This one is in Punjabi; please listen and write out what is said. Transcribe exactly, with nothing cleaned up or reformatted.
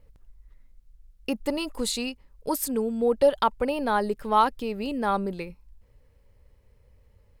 ਇਤਨੀ ਖੁਸ਼ੀ ਉਸ ਨੂੰ ਮੋਟਰ ਆਪਣੇ ਨਾਂ ਲਿਖਵਾ ਕੇ ਵੀ ਨਾ ਮਿਲੇ.